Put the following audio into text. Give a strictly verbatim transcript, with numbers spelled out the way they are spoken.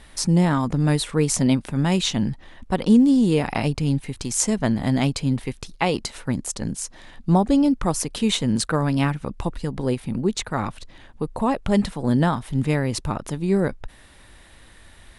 It's now the most recent information, but in the year eighteen fifty-seven and eighteen fifty-eight, for instance, mobbing and prosecutions growing out of a popular belief in witchcraft were quite plentiful enough in various parts of Europe.